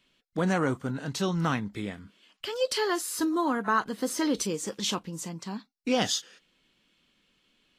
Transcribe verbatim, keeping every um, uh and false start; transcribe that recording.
when they're open until nine p m. Can you tell us some more about the facilities at the shopping centre? Yes.